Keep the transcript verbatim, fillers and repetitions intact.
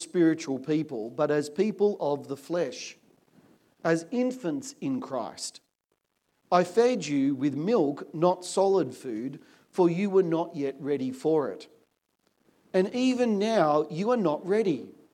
spiritual people, but as people of the flesh, as infants in Christ. I fed you with milk, not solid food, for you were not yet ready for it. And even now you are not ready,